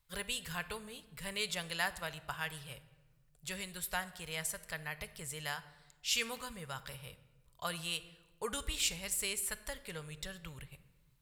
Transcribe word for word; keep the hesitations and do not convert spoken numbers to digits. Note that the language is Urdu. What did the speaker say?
غربی گھاٹوں میں گھنے جنگلات والی پہاڑی ہے جو ہندوستان کی ریاست کرناٹک کے ضلع شیموگا میں واقع ہے اور یہ اڈوپی شہر سے ستر کلومیٹر دور ہے۔